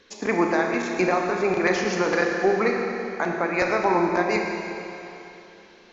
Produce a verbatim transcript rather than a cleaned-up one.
tributaris i d'altres ingressos de dret públic en període voluntari